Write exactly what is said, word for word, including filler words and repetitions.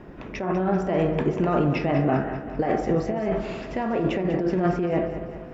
dramas that is not in trend bah like 我现在现在会 in trend 的都是那些